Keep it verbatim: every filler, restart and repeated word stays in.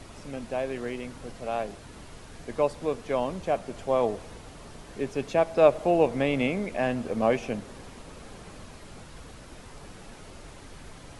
And daily reading for today. The Gospel of John, chapter twelve. It's a chapter full of meaning and emotion.